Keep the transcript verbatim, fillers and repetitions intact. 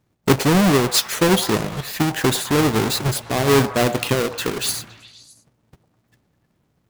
The DreamWorks Trolls line features flavors inspired by the characters.